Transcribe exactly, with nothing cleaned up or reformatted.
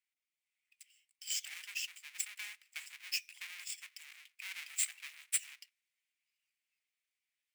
Die steirischen Rosenberg waren ursprünglich Ritter- und Bürgerhäuser lange Zeit.